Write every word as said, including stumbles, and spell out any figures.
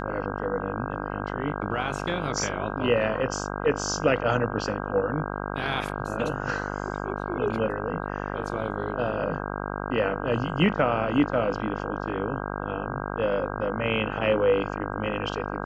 ever grown in, in the country. Nebraska? Okay. I'll, I'll yeah, know. it's it's like one hundred percent corn. Ah. Uh, literally. That's what I've heard. Uh, yeah, uh, Utah. Utah is beautiful too. Um, the the main highway through the main interstate through